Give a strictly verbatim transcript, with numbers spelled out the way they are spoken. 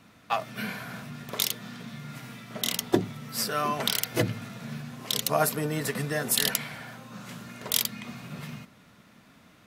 So it possibly needs a condenser.